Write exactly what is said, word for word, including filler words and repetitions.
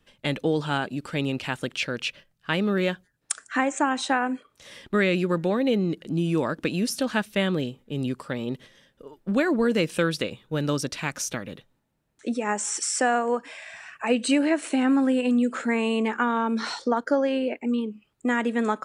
and Olha Ukrainian Catholic Church. Hi, Maria. Hi, Sasha. Maria, you were born in New York, but you still have family in Ukraine. Where were they Thursday when those attacks started? Yes, so I do have family in Ukraine. Um, luckily, I mean, not even luckily.